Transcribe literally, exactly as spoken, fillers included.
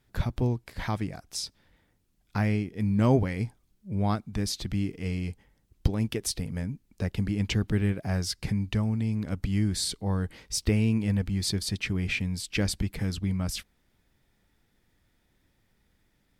Couple caveats. I in no way want this to be a blanket statement that can be interpreted as condoning abuse or staying in abusive situations just because we must